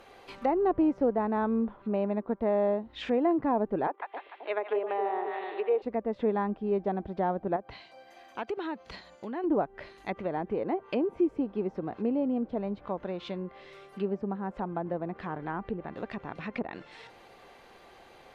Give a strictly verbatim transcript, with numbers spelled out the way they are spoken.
දැන් අපි සූදානම් මේ වෙනකොට ශ්‍රී ලංකාව තුලත් ඒ වගේම විදේශගත ශ්‍රී ලාංකීය ජන ප්‍රජාව තුලත් අතිමහත් උනන්දුවක් ඇති වෙලා තියෙන එම් සී සී ගිවිසුම මිලේනියම් චැලෙන්ජ් කෝපරේෂන් ගිවිසුම හා සම්බන්ධ වන කාරණා පිළිබඳව කතා බහ කරන්න.